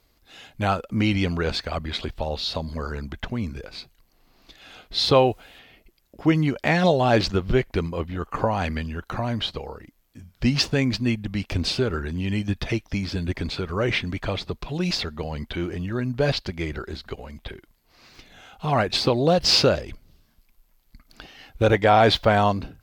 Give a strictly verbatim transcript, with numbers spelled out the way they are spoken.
Now, medium risk obviously falls somewhere in between this. So when you analyze the victim of your crime in your crime story, these things need to be considered, and you need to take these into consideration because the police are going to, and your investigator is going to. All right, so let's say that a guy's found